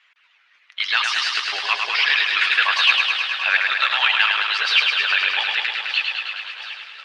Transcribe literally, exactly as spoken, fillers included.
Il insiste pour rapprocher les deux fédérations, avec notamment une harmonisation des règlements techniques.